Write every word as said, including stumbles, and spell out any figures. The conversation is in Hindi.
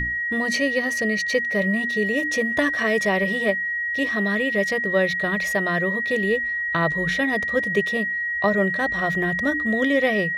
मुझे यह सुनिश्चित करने के लिए चिंता खाए जा रही है कि हमारी रजत वर्षगांठ समारोह के लिए आभूषण अद्भुत दिखें और उनका भावनात्मक मूल्य रहे।